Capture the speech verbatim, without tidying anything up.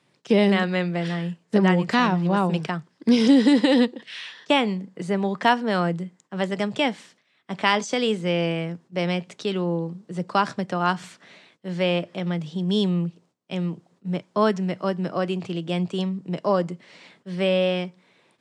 כן. מהמם בעיניי. זה מורכב, וואו. אני מסמיקה. כן, זה מורכב מאוד, אבל זה גם כיף. הקהל שלי זה באמת כאילו, זה כוח מטורף, והם מדהימים, הם מאוד מאוד מאוד אינטליגנטים, מאוד,